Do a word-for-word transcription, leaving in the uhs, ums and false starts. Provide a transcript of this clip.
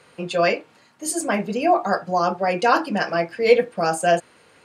Joy. This is my video art blog where I document my creative process